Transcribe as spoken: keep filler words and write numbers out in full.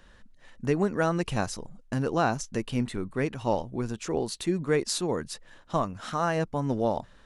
They went round the castle, and at last they came to a great hall where the Troll's two great swords hung high up on the wall.